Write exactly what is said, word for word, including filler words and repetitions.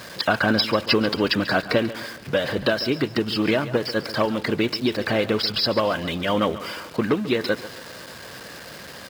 ካነሷቸው ነጥቦች መካከል በህዳሴ ግድብ ዙሪያ በጸጥታው ምክር ቤት የተካሄደው ስብሰባ ዋነኛው ነው። ሁሉም የጸጥ